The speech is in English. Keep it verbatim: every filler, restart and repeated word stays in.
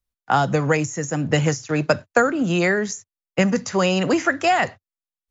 the racism, the history, but thirty years in between, we forget.